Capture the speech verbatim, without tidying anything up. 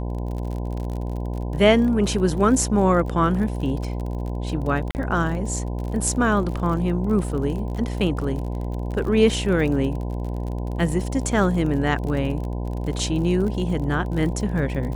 Then, when she was once more upon her feet, she wiped her eyes and smiled upon him ruefully and faintly, but reassuringly, as if to tell him in that way that she knew he had not meant to hurt her.